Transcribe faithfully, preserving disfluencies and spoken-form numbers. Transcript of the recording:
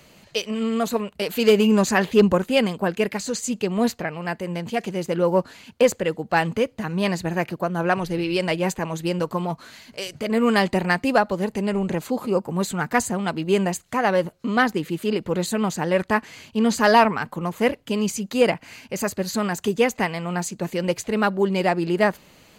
eh, no son eh, fidedignos al cien por ciento. En cualquier caso, sí que muestran una tendencia que desde luego es preocupante. También es verdad que cuando hablamos de vivienda ya estamos viendo cómo eh, tener una alternativa, poder tener un refugio como es una casa, una vivienda, es cada vez más difícil, y por eso nos alerta y nos alarma conocer que ni siquiera esas personas que ya están en una situación de extrema vulnerabilidad